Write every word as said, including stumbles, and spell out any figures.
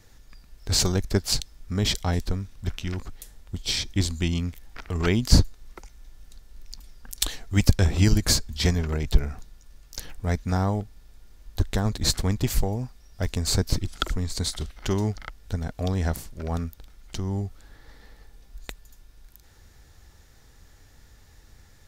the selected mesh item, the cube, which is being arrayed with a helix generator. Right now the count is twenty-four. I can set it, for instance, to two, then I only have one, two.